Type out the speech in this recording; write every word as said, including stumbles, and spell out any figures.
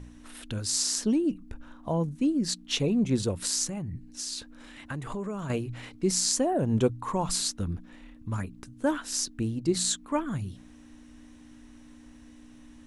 After sleep are these changes of sense, and Horai discerned across them might thus be described.